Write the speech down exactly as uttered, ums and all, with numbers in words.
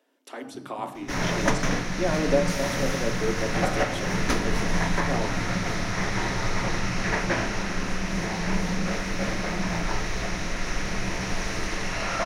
types of coffee. Yeah, I mean, that's, that's one thing I did that distinction.